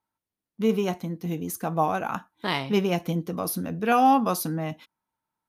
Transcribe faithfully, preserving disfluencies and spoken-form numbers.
Vi vet inte hur vi ska vara. Nej. Vi vet inte vad som är bra, vad som är